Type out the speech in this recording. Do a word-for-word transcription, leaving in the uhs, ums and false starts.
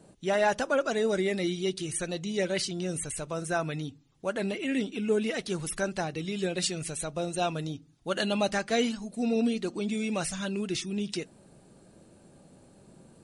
Yaya taɓarɓarewar yanayi yake sanadiyar rashin yin sassaben zamani? Waɗanne irin illoli ake fuskanta dalilin rashin sassaben zamani? Waɗanne matakai hukumomi da ƙungiyoyi masu hannu da shuni ke